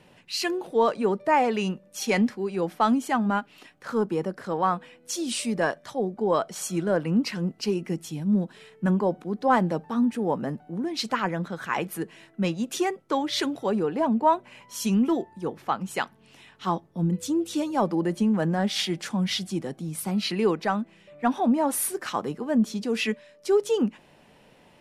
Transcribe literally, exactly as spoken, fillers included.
生活有带领，前途有方向吗？特别的渴望继续的透过喜乐凌晨这个节目，能够不断的帮助我们，无论是大人和孩子，每一天都生活有亮光，行路有方向。好，我们今天要读的经文呢是创世纪的第三十六章，然后我们要思考的一个问题就是，究竟